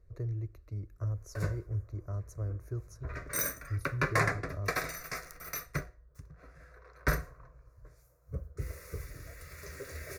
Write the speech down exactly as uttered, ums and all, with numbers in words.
Norden liegt die A zwei und die A zweiundvierzig, im Süden die A